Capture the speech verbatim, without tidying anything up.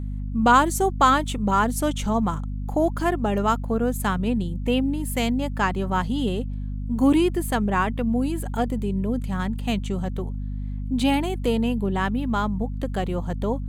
બારસો પાંચ બારસો છમાં ખોખર બળવાખોરો સામેની તેમની સૈન્ય કાર્યવાહીએ ઘુરિદ સમ્રાટ મુઈઝ અદ દીનનું ધ્યાન ખેંચ્યું હતું, જેણે તેને ગુલામીમાં મુક્ત કર્યો હતો.